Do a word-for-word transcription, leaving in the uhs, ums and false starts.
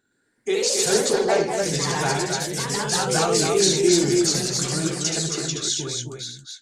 It's total weight is about, now it is experiencing great temperature swings.